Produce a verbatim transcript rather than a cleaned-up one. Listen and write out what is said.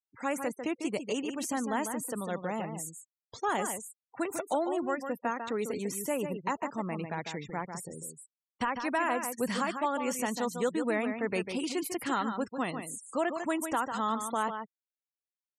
priced at fifty to eighty percent less than similar brands. Plus, Quince only works with factories that use safe and ethical manufacturing practices. Pack your bags with high-quality essentials you'll be wearing for vacations to come with Quince. Go to quince dot com slash